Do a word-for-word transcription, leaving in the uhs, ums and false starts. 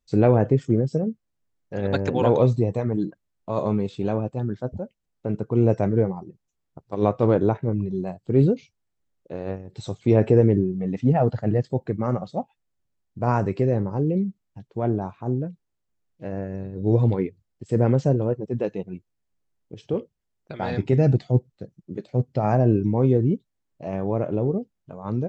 بس لو هتشوي مثلا، آه بكتب لو وراك اهو. قصدي هتعمل، اه اه ماشي، لو هتعمل فتة، فانت كل اللي هتعمله يا معلم، هتطلع طبق اللحمة من الفريزر، آه تصفيها كده من ال- من اللي فيها، او تخليها تفك بمعنى اصح. بعد كده يا معلم هتولع حلة، آه جواها مية، تسيبها مثلا لغاية ما تبدأ تغلي. قشطة. بعد تمام. كده بتحط بتحط على المية دي آه ورق لورا لو عندك.